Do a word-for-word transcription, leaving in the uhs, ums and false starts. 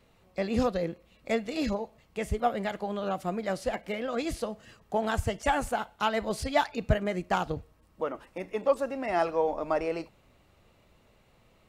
el hijo de él, él dijo que se iba a vengar con uno de la familia. O sea, que él lo hizo con acechanza, alevosía y premeditado. Bueno, entonces dime algo, Marieli.